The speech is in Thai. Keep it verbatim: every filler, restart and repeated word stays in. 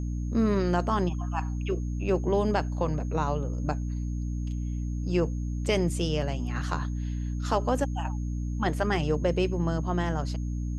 อืม แล้วตอนเนี้ยแบบยุค ยุครุ่นแบบคนแบบเรา หรือแบบ ยุค Gen Z อะไรอย่างเงี้ยค่ะ เขาก็จะแบบ เหมือนสมัยยุค Baby Boomer พ่อแม่เรา ใช่